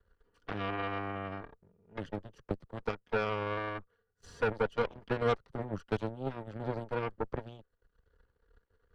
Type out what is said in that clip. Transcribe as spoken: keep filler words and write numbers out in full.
než na tu čpitku, tak jsem začal inklinovat k tomu muškaření a když mi to tenkrát poprvé